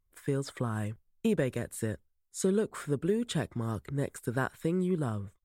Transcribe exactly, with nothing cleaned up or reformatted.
feels fly. eBay gets it. So look for the blue check mark next to that thing you love.